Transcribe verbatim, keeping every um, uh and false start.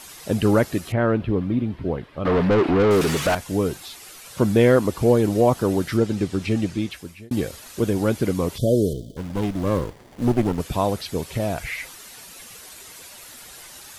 and directed Karen to a meeting point on a remote road in the backwoods. From there, McCoy and Walker were driven to Virginia Beach, Virginia, where they rented a motel room and laid low, living on the Pollocksville cash.